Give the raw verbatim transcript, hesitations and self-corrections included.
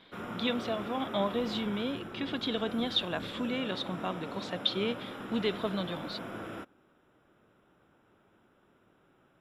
Guillaume Servant, en résumé, que faut-il retenir sur la foulée lorsqu'on parle de course à pied ou d'épreuves d'endurance?